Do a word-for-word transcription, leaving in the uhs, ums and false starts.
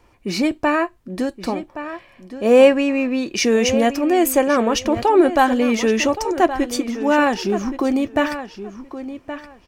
J'ai pas de ton. Pas de eh oui, oui, oui, je, eh je m'y attendais à celle-là. Je, Moi, je t'entends me parler. Je, j'entends ta petite voix. Je vous connais par... Je vous connais par...